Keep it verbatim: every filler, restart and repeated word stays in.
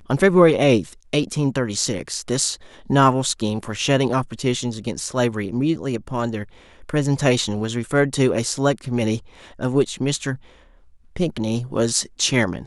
On February eighth, eighteen thirty-six, this novel scheme for shutting off petitions against slavery immediately upon their presentation was referred to a select committee of which Mister Pinckney was chairman.